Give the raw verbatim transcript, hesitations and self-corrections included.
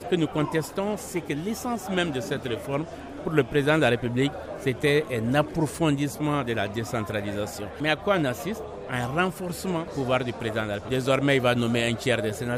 Ce que nous contestons, c'est que l'essence même de cette réforme, pour le président de la République, c'était un approfondissement de la décentralisation. Mais à quoi on assiste ? À un renforcement du pouvoir du président de la République. Désormais, il va nommer un tiers des sénateurs.